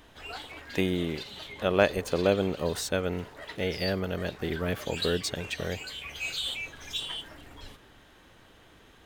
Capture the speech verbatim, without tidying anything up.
the it's eleven oh seven a m and I'm at the Rifle Bird Sanctuary.